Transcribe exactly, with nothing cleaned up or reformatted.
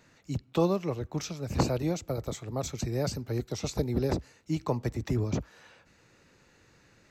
y todos los recursos necesarios para transformar sus ideas en proyectos sostenibles y competitivos.